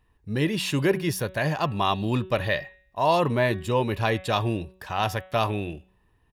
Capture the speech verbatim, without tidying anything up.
میری شوگر کی سطح اب معمول پر ہے اور میں جو مٹھائی چاہوں کھا سکتا ہوں۔